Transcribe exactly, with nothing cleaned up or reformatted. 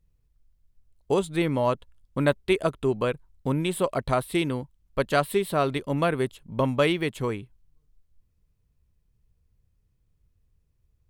ਉਸ ਦੀ ਮੌਤ ਉਨੱਤੀ ਅਕਤੂਬਰ ਉੱਨੀ ਸੌ ਅਠਾਸੀ ਨੂੰ ਪਚਾਸੀ ਸਾਲ ਦੀ ਉਮਰ ਵਿੱਚ ਬੰਬਈ ਵਿੱਚ ਹੋਈ।